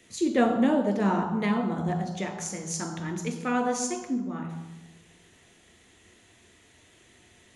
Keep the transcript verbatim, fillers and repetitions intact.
As you don't know that our now mother, as Jack says sometimes, is father's second wife.